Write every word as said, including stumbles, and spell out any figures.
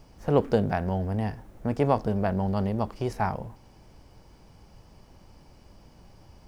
สรุปตื่นแปดโมงปะเนี่ยเมื่อกี้บอกตื่นแปดโมงตอนนี้บอกขี้เศร้า